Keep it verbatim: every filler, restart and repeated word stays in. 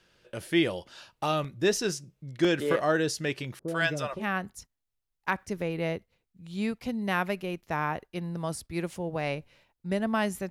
a feel. Um, this is good yeah. for artists making friends on a can't activate it. You can navigate that in the most beautiful way. Minimize the